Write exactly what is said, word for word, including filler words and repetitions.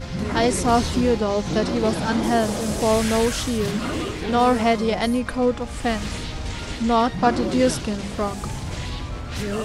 I saw Theodulf that he was unhelmed and bore no shield, nor had he any coat of fence, naught but a deerskin frock.